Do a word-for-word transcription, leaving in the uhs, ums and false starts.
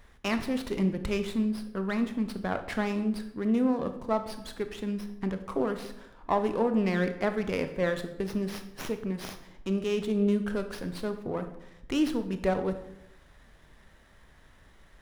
answers to invitations, arrangements about trains, renewal of club subscriptions, and of course, all the ordinary, everyday affairs of business, sickness, engaging new cooks, and so forth, these will be dealt with